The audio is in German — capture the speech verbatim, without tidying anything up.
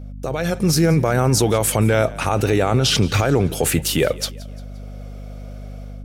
Dabei hätten sie in Bayern sogar von der hadrianischen Teilung profitiert.